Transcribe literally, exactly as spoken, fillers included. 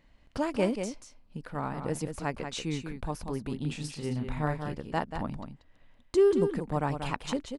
"Claggett," he cried, as if Claggett Chew could possibly be interested in a parakeet at that point, "do look at what I captured.